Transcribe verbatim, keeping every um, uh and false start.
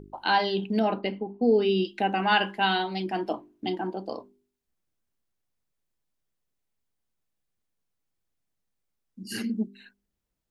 al norte, Jujuy, Catamarca, me encantó, me encantó todo.